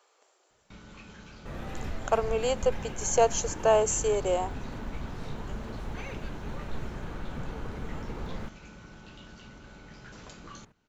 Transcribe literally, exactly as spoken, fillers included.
кармелита пятьдесят шестая серия.